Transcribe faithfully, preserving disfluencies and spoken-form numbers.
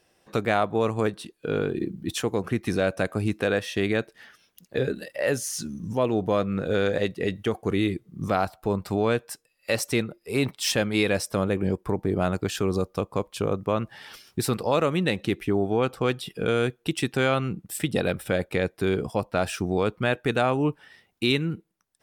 a Gábor, hogy uh, itt sokan kritizálták a hitelességet. Ez valóban uh, egy, egy gyakori vádpont volt. Ezt én, én sem éreztem a legnagyobb problémának a sorozattal kapcsolatban. Viszont arra mindenképp jó volt, hogy uh, kicsit olyan figyelemfelkeltő hatású volt, mert például én